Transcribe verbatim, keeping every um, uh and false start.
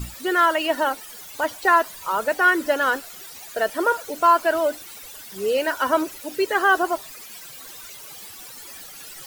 जनालयः पश्चात् आगतान् जनान् प्रथमम् उपाकरोत्, येन अहं कुपितः अभवम्।